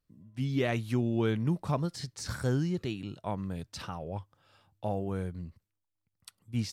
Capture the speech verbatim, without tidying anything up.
Vi er jo nu kommet til tredje del om uh, Tower, og uh, vi